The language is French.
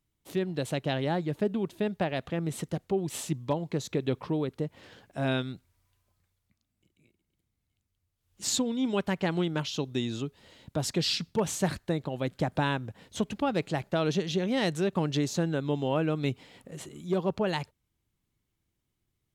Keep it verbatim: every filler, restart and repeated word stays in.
film de sa carrière. Il a fait d'autres films par après, mais c'était pas aussi bon que ce que The Crow était. Euh, Sony, moi, tant qu'à moi, il marche sur des œufs parce que je suis pas certain qu'on va être capable, surtout pas avec l'acteur. J'ai, j'ai rien à dire contre Jason Momoa, là, mais il n'y aura pas l'acteur